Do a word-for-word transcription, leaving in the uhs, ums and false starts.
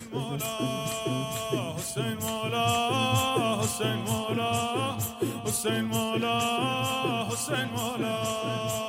حسین مولا حسین مولا حسین مولا حسین مولا